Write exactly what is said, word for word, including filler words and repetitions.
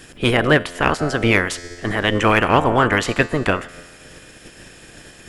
He had lived thousands of years, and had enjoyed all the wonders he could think of.